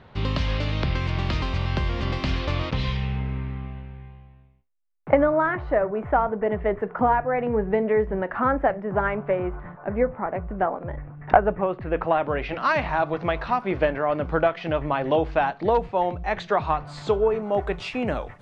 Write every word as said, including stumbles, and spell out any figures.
In the last show, we saw the benefits of collaborating with vendors in the concept design phase of your product development, as opposed to the collaboration I have with my coffee vendor on the production of my low-fat, low-foam, extra-hot soy mochaccino.